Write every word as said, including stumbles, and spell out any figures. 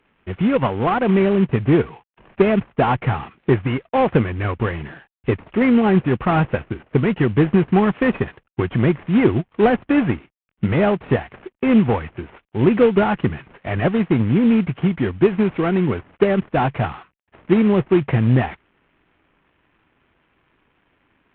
If you have a lot of mailing to do, Stamps dot com is the ultimate no-brainer. It streamlines your processes to make your business more efficient, which makes you less busy. Mail checks, invoices, legal documents, and everything you need to keep your business running with Stamps dot com. Seamlessly connect